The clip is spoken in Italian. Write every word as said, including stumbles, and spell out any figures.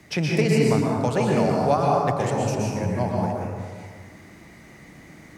Centesima cosa innocua, le cose non sono più innocue.